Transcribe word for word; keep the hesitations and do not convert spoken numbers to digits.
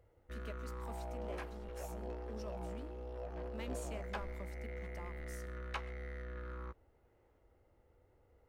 puis qu'elle puisse profiter de la vie aussi aujourd'hui, même si elle veut en profiter plus tard aussi.